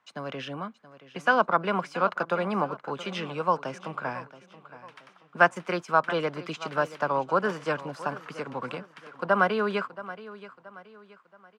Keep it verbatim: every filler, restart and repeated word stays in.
режима, писал о проблемах сирот, которые не могут получить жилье в Алтайском крае. двадцать третьего апреля две тысячи двадцать второго года задержана в Санкт-Петербурге, куда Мария уехала.